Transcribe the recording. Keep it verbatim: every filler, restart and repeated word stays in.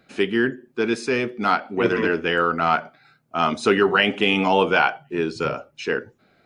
figured that is saved, not whether mm-hmm. they're there or not. Um, so your ranking, all of that is uh, shared.